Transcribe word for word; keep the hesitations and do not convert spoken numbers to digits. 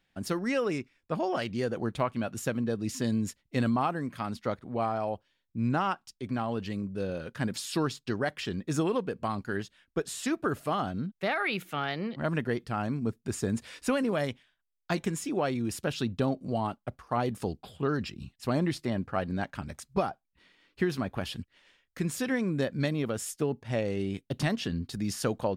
And so really, the whole idea that we're talking about the seven deadly sins in a modern construct while not acknowledging the kind of source direction is a little bit bonkers, but super fun. Very fun. We're having a great time with the sins. So anyway, I can see why you especially don't want a prideful clergy. So I understand pride in that context. But here's my question. Considering that many of us still pay attention to these so-called